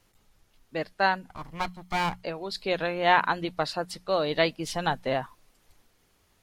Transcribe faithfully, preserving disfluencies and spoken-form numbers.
Bertan, hormatuta, eguzki erregea handik pasatzeko eraiki zen atea.